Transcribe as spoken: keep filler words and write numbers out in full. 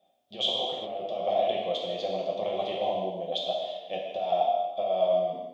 jos on kokenut jotain vähän erikoista, niin semmoinen todellakin on mun mielestä, että